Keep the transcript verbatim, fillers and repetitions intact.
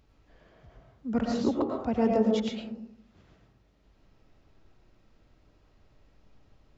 барсук порядовочки